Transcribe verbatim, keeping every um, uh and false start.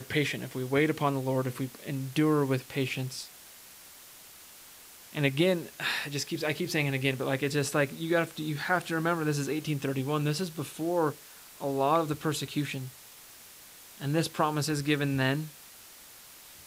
patient, if we wait upon the Lord, if we endure with patience. And again, it just keeps, I keep saying it again, but like, it's just like, you have to, you have to remember this is eighteen thirty-one. This is before a lot of the persecution. And this promise is given then.